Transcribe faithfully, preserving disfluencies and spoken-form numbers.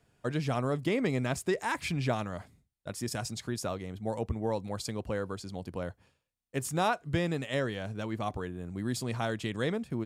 largest genre of gaming, and that's the action genre. That's the Assassin's Creed style games, more open world, more single player versus multiplayer. It's not been an area that we've operated in. We recently hired Jade Raymond, who